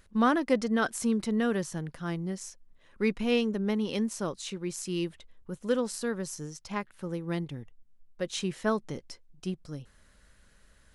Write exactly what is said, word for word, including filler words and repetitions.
Monica did not seem to notice unkindness, repaying the many insults she received with little services tactfully rendered, but she felt it deeply.